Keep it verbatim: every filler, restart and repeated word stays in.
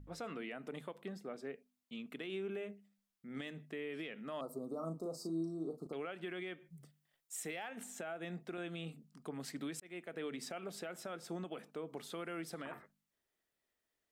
pasando. Y Anthony Hopkins lo hace increíblemente bien. No, definitivamente así espectacular. Yo creo que se alza dentro de mi, como si tuviese que categorizarlo, se alza al segundo puesto por sobre Riz Ahmed.